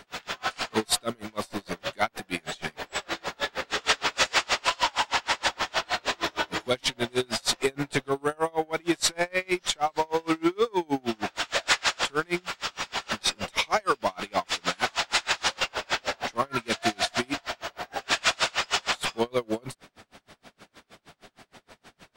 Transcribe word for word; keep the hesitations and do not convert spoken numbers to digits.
Those stomach muscles have got to be in shape. The question is into Guerrero. What do you say? Chavo turning his entire body off the mat, trying to get to his feet. Spoiler once.